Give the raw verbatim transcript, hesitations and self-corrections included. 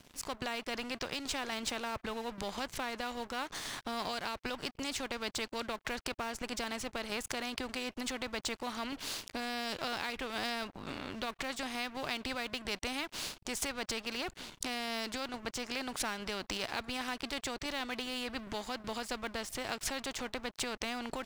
इसको अप्लाई करेंगे तो इंशाल्लाह इंशाल्लाह आप लोगों को बहुत फ़ायदा होगा। और आप लोग इतने छोटे बच्चे को डॉक्टर के पास लेके जाने से परहेज़ करें, क्योंकि इतने छोटे बच्चे को हम डॉक्टर जो हैं वो एंटीबायोटिक देते हैं, जिससे बच्चे के लिए जो बच्चे के लिए नुकसानदेह होती है। अब यहाँ की जो चौथी रेमेडी है ये भी बहुत बहुत ज़बरदस्त है। अक्सर जो छोटे बच्चे होते हैं उनको